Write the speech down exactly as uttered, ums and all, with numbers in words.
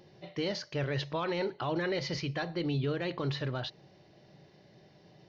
Projectes que responen a una necessitat de millora i conservació.